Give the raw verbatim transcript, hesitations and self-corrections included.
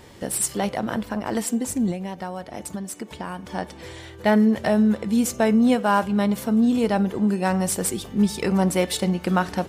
dass es vielleicht am Anfang alles ein bisschen länger dauert, als man es geplant hat. Dann, ähm, wie es bei mir war, wie meine Familie damit umgegangen ist, dass ich mich irgendwann selbstständig gemacht habe